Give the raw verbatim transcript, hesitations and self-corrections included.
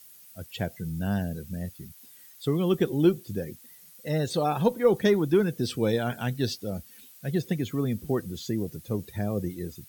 uh, chapter nine of Matthew. So we're going to look at Luke today. And so I hope you're okay with doing it this way. I, I just uh, I just think it's really important to see what the totality is, the